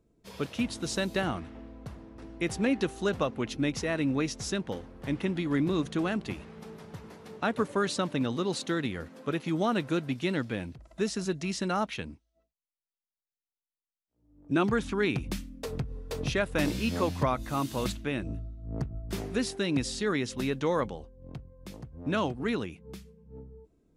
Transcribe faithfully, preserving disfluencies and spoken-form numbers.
but keeps the scent down. It's made to flip up, which makes adding waste simple, and can be removed to empty. I prefer something a little sturdier, but if you want a good beginner bin, this is a decent option. Number three. Chef'n EcoCrock Compost Bin. This thing is seriously adorable. No, really.